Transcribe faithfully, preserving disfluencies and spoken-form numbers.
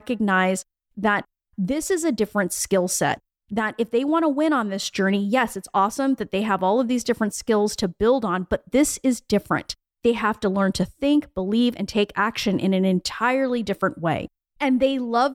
recognize that this is a different skill set. That if they want to win on this journey, yes, it's awesome that they have all of these different skills to build on, but this is different. They have to learn to think, believe, and take action in an entirely different way. And they love